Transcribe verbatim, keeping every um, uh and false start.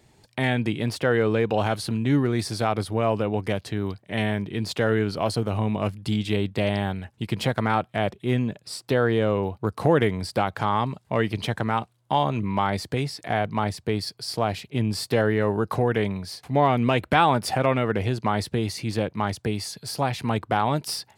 And the In Stereo label have some new releases out as well that we'll get to. And In Stereo is also the home of D J Dan. You can check them out at in stereo recordings dot com, or you can check them out on MySpace at MySpace slash In Stereo Recordings. For more on Mike Balance, head on over to his MySpace. He's at MySpace slash Mike Balance.